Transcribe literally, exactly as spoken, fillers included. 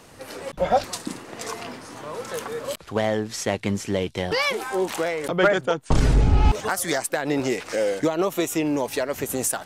Twelve seconds later. Okay. I beg that. As we are standing here, uh, you are not facing north, you are not facing south.